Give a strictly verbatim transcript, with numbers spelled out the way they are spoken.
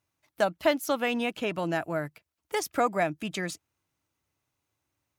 The Pennsylvania Cable Network. This program features